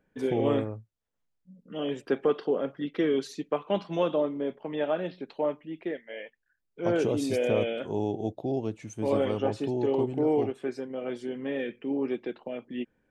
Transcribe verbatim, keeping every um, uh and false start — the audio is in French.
De, Trop, ouais. euh, Non, ils étaient pas trop impliqués aussi. Par contre, moi, dans mes premières années, j'étais trop impliqué, mais Ah, tu eux, ils, assistais à- euh, au, au cours et tu faisais ouais, vraiment tout j'assistais comme au il le cours, je faut. faisais mes résumés et tout, j'étais trop impliqué.